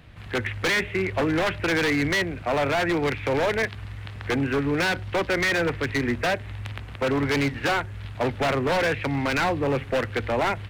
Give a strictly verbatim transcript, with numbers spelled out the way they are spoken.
que expressi el nostre agraïment a la Ràdio Barcelona, que ens ha donat tota mena de facilitats per organitzar el quart d'hora setmanal de l'esport català